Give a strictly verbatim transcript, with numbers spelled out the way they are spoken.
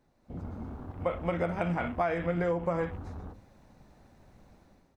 มันมันกระทันหันไปมันเร็วไป